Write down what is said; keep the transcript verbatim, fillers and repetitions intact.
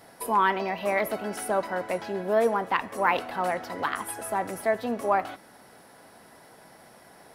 salon and your hair is looking so perfect, you really want that bright color to last. So I've been searching for